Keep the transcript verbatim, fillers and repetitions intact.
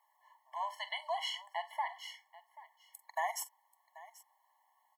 both in English and French. Nice, nice.